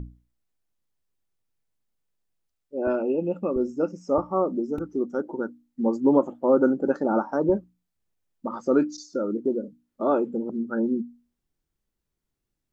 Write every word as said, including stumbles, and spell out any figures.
آه، ايام يخمة بالذات الصراحه، بالذات انتوا دفعتكم كانت مظلومه في الحوار ده، ان انت داخل على حاجه ما حصلتش قبل كده. اه انت متفاهمين.